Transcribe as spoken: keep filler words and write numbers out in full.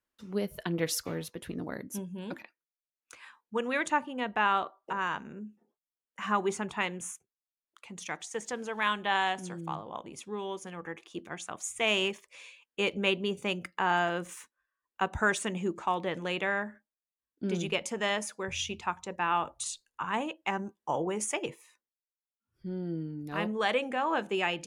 With underscores between the words. Mm-hmm. Okay. When we were talking about um, how we sometimes construct systems around us mm. or follow all these rules in order to keep ourselves safe, it made me think of a person who called in later. Mm. Did you get to this where she talked about, I am always safe. Hmm, nope. I'm letting go of the idea